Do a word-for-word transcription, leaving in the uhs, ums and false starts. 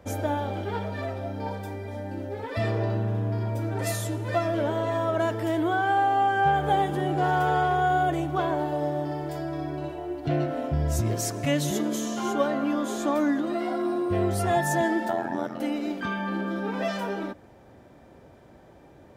Su palabra que no ha de llegar igual, si es que sus sueños son luces en torno a ti.